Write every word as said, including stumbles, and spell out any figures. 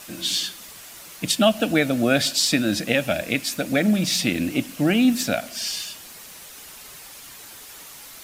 It's not that we're the worst sinners ever. It's that when we sin, it grieves us.